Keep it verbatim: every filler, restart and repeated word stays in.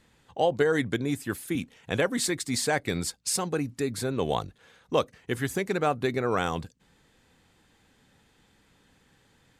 all buried beneath your feet, and every sixty seconds, somebody digs into one. Look, if you're thinking about digging around,